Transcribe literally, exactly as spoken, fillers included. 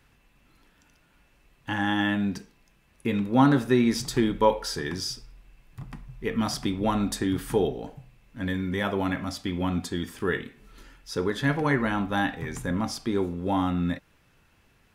And in one of these two boxes, it must be one, two, four. And in the other one, it must be one, two, three. So whichever way around that is, there must be a one